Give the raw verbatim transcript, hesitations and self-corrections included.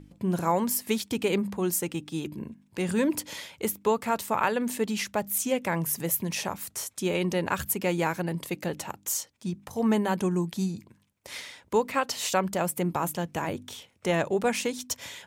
Raums wichtige Impulse gegeben. Berühmt ist Burckhardt vor allem für die Spaziergangswissenschaft, die er in den achtziger Jahren entwickelt hat, die Promenadologie. Burckhardt stammte aus dem Basler Deik, der Oberschicht,